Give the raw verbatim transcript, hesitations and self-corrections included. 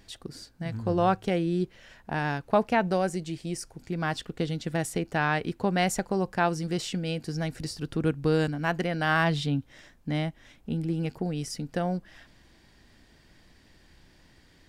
Né? Uhum. Coloque aí uh, qual que é a dose de risco climático que a gente vai aceitar e comece a colocar os investimentos na infraestrutura urbana, na drenagem, né, em linha com isso. Então,